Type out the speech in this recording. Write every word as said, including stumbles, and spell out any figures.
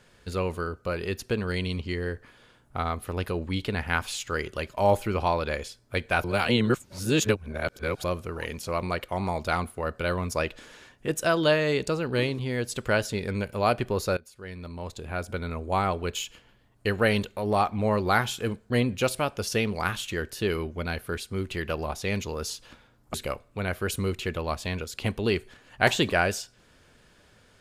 is over, but it's been raining here um, for like a week and a half straight, like all through the holidays. Like that, I love the rain, so I'm like, I'm all down for it. But everyone's like, it's L A, it doesn't rain here, it's depressing. And a lot of people said it's rained the most it has been in a while, which it rained a lot more last. It rained just about the same last year too. When I first moved here to Los Angeles, let's go. When I first moved here to Los Angeles, can't believe. Actually, guys,